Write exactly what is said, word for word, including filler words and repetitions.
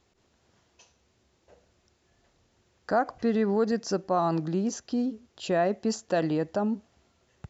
как переводится по английский чай пистолетом